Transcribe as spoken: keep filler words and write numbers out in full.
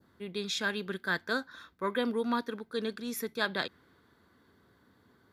Nurdin Syari berkata, program Rumah Terbuka Negeri setiap daerah